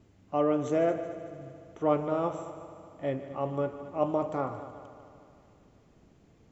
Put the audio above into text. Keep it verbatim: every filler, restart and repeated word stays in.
Aurangzeb, Pranav and Amartya.